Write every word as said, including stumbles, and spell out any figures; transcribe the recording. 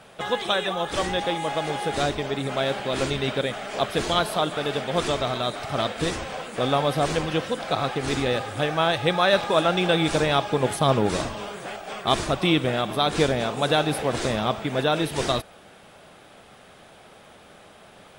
खुद कायद मोहतरम ने कई मरतबा मुझसे कहा कि मेरी हिमायत को अलनी नहीं करें। अब से पाँच साल पहले जब बहुत ज़्यादा हालात ख़राब थे तो अल्लामा साहब ने मुझे खुद कहा कि मेरी हिमायत को अलनी नहीं करें, आपको नुकसान होगा। आप खतीब हैं, आप ज़ाकिर हैं, आप मजालिस पढ़ते हैं, आपकी मजालिस मुतासिर